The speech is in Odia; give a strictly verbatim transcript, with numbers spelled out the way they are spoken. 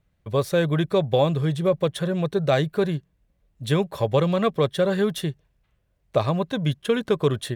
ବ୍ୟବସାୟଗୁଡ଼ିକ ବନ୍ଦ ହୋଇଯିବା ପଛରେ ମୋତେ ଦାୟୀ କରି ଯେଉଁ ଖବରମାନ ପ୍ରଚାର ହେଉଛି, ତାହା ମୋତେ ବିଚଳିତ କରୁଛି।